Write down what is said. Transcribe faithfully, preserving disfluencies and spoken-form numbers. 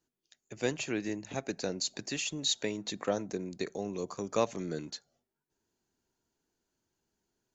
Eventually the inhabitants petitioned Spain to grant them their own local government.